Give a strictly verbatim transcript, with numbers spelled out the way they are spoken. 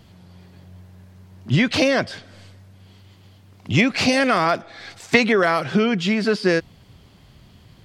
You can't. You cannot figure out who Jesus is